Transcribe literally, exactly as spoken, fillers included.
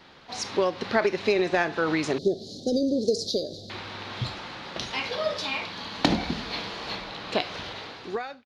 Well, the, probably the fan is on for a reason. Here, let me move this chair. I can move the chair. Okay. Rug.